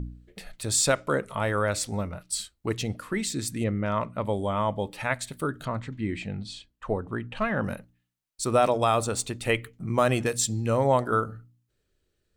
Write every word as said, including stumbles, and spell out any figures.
to separate I R S limits, which increases the amount of allowable tax-deferred contributions toward retirement. So that allows us to take money that's no longer